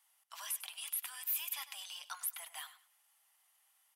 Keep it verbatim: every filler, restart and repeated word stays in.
Вас приветствует сеть отелей «Амстердам».